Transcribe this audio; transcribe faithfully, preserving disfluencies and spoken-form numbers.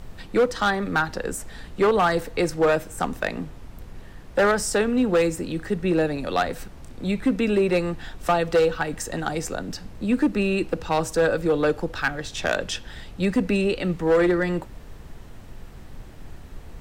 Your time matters. Your life is worth something. There are so many ways that you could be living your life. You could be leading five-day hikes in Iceland. You could be the pastor of your local parish church. You could be embroidering